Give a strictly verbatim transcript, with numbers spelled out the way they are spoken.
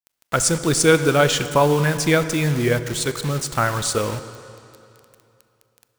I simply said that I should follow Nancy out to India after six months' time or so.